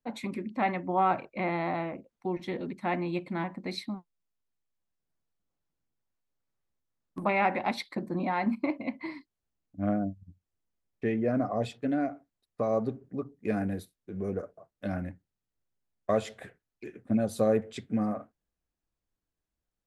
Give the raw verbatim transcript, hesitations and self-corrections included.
Çünkü bir tane boğa e, burcu bir tane yakın arkadaşım bayağı bir aşk kadını yani. Ha, şey yani aşkına sadıklık yani böyle yani aşkına sahip çıkma